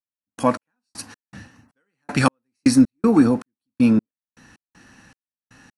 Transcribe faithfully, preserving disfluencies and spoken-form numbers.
podcast. Very happy holiday season to you. We hope you're keeping